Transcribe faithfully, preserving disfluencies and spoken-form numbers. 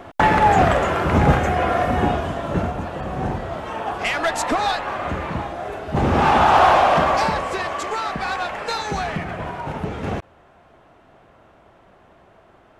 Hamrick's caught. Acid drop out of nowhere.